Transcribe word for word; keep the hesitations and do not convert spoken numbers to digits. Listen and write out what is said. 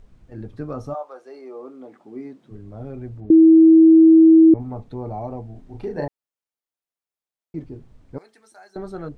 اللي بتبقى صعبة زي ما قلنا الكويت والمغرب و- هم بتوع العرب و- وكده يعني كتير كده. لو انت مثلا عايزة مثلا